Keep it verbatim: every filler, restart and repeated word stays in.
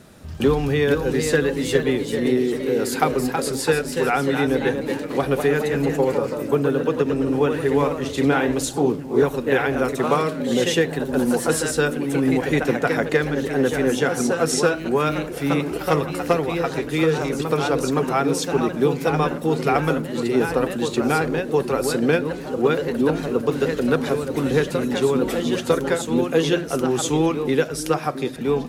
اليوم هي رسالة إيجابية لأصحاب المؤسسات والعاملين بها، وإحنا في هذه المفاوضات قلنا لابد من منوال حوار اجتماعي مسؤول ويأخذ بعين الاعتبار مشاكل المؤسسة في المحيط نتاعها كامل، لأن في نجاح المؤسسة وفي خلق ثروة حقيقية هي ترجع بالمنفعة للناس الكل. اليوم ثم قوة العمل اللي هي الطرف الاجتماعي، قوة رأس المال، واليوم لابد أن نبحث كل هذه الجوانب المشتركة من أجل الوصول إلى إصلاح حقيقي. اليوم